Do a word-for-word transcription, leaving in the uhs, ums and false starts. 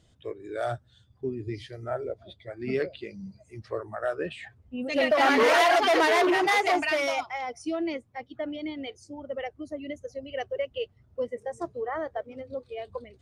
autoridad jurisdiccional, la Fiscalía, quien informará de eso. Y se tomará, tomará algunas este, acciones. Aquí también en el sur de Veracruz hay una estación migratoria que pues está saturada, también es lo que han comentado.